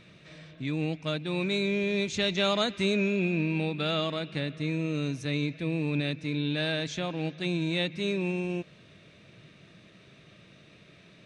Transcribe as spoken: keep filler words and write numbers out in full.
يوقد من شجرة مباركة زيتونة لا شرقية